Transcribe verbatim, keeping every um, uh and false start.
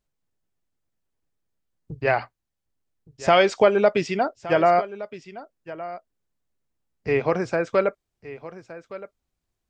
Ya. ¿Sabes cuál es la piscina? Ya la, eh, Jorge, ¿sabes cuál es la,